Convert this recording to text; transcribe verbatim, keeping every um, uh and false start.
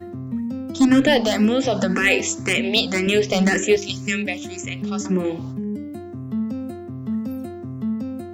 He noted that most of the bikes that meet the new standards use lithium batteries and cost more.